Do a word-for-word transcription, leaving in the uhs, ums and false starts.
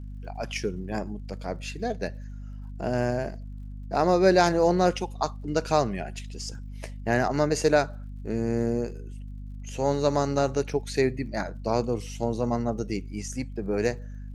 Açıyorum yani mutlaka bir şeyler de. Eee, ama böyle hani onlar çok aklımda kalmıyor açıkçası. Yani ama mesela eee, son zamanlarda çok sevdiğim yani daha doğrusu son zamanlarda değil izleyip de böyle